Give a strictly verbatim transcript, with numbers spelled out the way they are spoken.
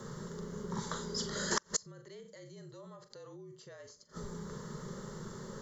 смотреть один дома вторую часть